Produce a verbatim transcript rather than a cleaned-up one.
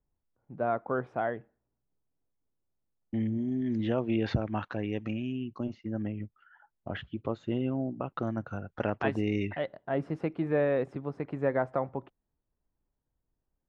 da Corsair. Hum, já vi essa marca aí, é bem conhecida mesmo. Acho que pode ser um bacana, cara, pra Aí, se- poder. aí, aí se você quiser, se você quiser gastar um pouquinho